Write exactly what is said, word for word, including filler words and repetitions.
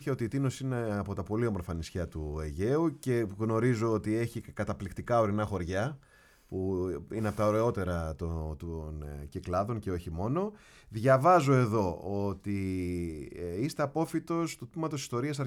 ότι η Τίνος είναι από τα πολύ όμορφα νησιά του Αιγαίου και γνωρίζω ότι έχει καταπληκτικά ορεινά χωριά που είναι από τα ωραιότερα των, των Κυκλάδων και όχι μόνο. Διαβάζω εδώ ότι είστε απόφοιτος του τμήματος Ιστορίας